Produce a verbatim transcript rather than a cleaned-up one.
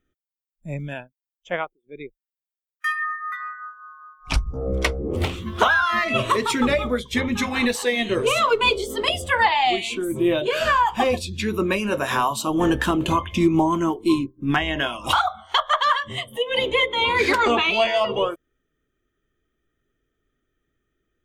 Amen. Check out this video. Hi! It's your neighbors, Jim and Joanna Sanders. Yeah, we made you some Easter eggs. We sure did. Yeah. Hey, since you're the man of the house, I want to come talk to you mono e mano. Oh! See what he did there? You're a man.